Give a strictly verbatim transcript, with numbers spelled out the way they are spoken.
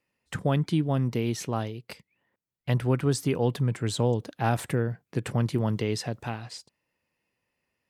twenty-one days like? And what was the ultimate result after the twenty-one days had passed?